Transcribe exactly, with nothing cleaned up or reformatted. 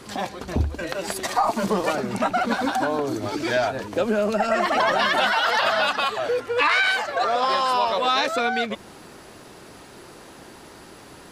Dạ. Đúng luôn á. Quá sao mình